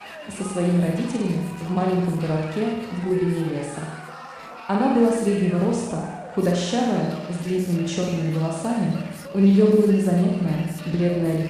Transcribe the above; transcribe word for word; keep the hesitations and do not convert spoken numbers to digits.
со своими родителями в маленьком городке в глубине леса. Она была среднего роста, худощавая, с длинными черными волосами, у нее было незаметное, бледное лицо.